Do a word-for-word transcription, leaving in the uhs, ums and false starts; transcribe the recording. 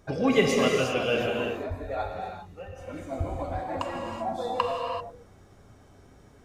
Brouillé sur la place de Grève.